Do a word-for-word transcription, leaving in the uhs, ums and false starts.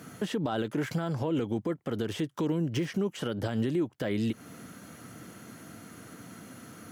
अशें बालकृष्णान हो लघुपट प्रदर्शीत करून जिष्णूक श्रद्धांजली उक्तायिल्ली.